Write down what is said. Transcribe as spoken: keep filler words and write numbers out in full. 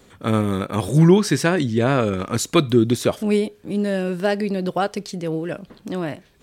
un, un rouleau, c'est ça ? Il y a un spot de, de surf. Oui, une vague, une droite qui déroule. Ouais.